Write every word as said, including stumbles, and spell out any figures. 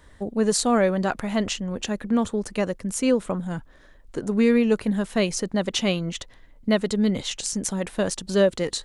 with a sorrow and apprehension which I could not altogether conceal from her, that the weary look in her face had never changed, never diminished since I had first observed it.